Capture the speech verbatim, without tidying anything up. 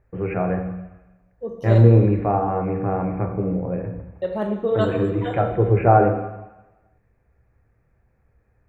sociale. Ok. E a me mi fa, mi fa, mi fa commuovere. E parli con una Quando c'è il persona? riscatto sociale.